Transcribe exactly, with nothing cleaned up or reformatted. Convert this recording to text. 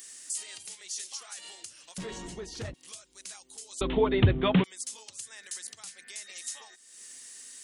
Officials with shed blood without cause, according to government's clause, slanderous propaganda exposed.